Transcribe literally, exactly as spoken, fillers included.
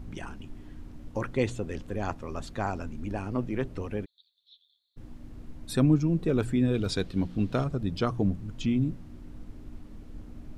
Biani. Orchestra del Teatro alla Scala di Milano, direttore. Siamo giunti alla fine della settima puntata di Giacomo Puccini